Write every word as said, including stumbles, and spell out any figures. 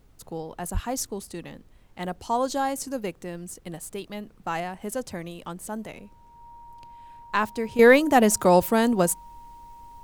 school as a high school student and apologized to the victims in a statement via his attorney on Sunday. After hearing that his girlfriend was